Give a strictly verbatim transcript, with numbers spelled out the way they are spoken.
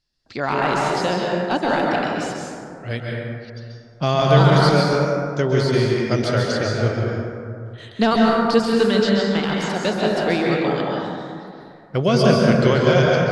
your eyes to other ideas. Right. Uh, there was a, there was a, I'm sorry, sorry. No, just the mention of maps. I bet that's where you were going. It wasn't, but go ahead.